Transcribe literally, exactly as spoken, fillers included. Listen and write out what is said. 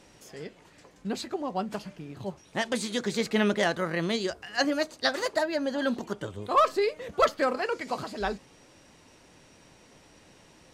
¿Sí? No sé cómo aguantas aquí, hijo. Ah, pues yo que sé, es que no me queda otro remedio. Además, la verdad todavía me duele un poco todo. ¿Oh, sí? Pues te ordeno que cojas el alto.